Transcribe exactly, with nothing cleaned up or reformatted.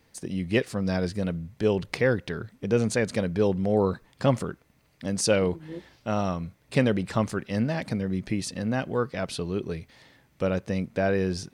that you get from that is going to build character. It doesn't say it's going to build more comfort. And so, um, can there be comfort in that? Can there be peace in that work? Absolutely. But I think that is